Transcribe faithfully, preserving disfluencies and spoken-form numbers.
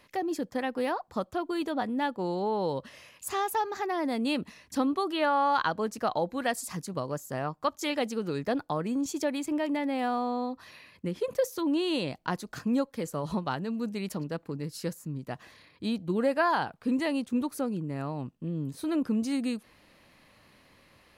식감이 좋더라고요. 버터구이도 맛나고. 사삼일일 님, 전복이요. 아버지가 어부라서 자주 먹었어요. 껍질 가지고 놀던 어린 시절이 생각나네요. 네, 힌트송이 아주 강력해서 많은 분들이 정답 보내주셨습니다. 이 노래가 굉장히 중독성이 있네요. 음, 수능 금지